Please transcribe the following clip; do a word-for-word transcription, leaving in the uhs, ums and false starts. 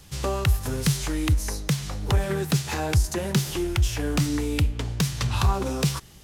Of the streets where the past and future meet, hollow